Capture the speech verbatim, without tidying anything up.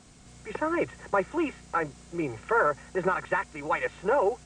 Besides, my fleece, I mean fur, is not exactly white as snow.